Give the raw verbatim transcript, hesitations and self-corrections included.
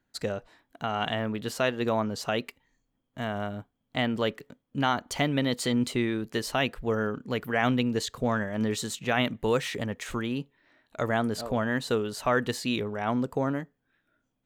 Alaska, uh, and we decided to go on this hike. Uh, and like not ten minutes into this hike, we're like rounding this corner, and there's this giant bush and a tree around this oh. corner, so it was hard to see around the corner.